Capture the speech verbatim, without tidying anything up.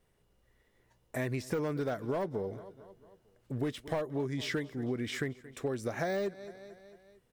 and he's still under that rubble, which part will he shrink? Would he shrink towards the head?